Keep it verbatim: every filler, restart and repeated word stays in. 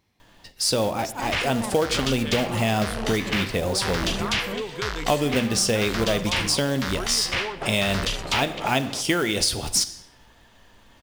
So I, I unfortunately don't have great details for you here, other than to say, would I be concerned? Yes. And I'm, I'm curious what's